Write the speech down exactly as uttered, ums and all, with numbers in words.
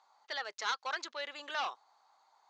வச்சா குறைஞ்சு போயிருவீங்களோ?